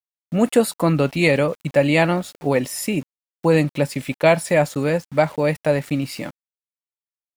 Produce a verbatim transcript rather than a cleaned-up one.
Muchos condottiero italianos o el Cid pueden clasificarse a su vez bajo esta definición.